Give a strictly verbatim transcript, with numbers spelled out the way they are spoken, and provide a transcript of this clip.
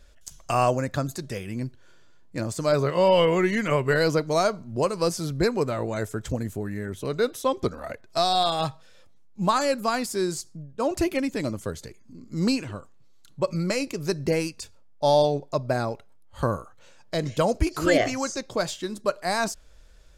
uh, when it comes to dating. And, you know, somebody's like, oh, what do you know, Barry? I was like, well, I, one of us has been with our wife for twenty-four years, so I did something right. Uh, my advice is don't take anything on the first date. Meet her, but make the date all about her. And don't be creepy yes. with the questions, but ask,